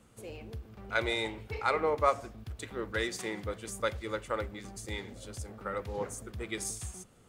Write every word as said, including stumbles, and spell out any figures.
scene. I mean, I don't know about the particular rave scene, but just like the electronic music scene is just incredible. It's the biggest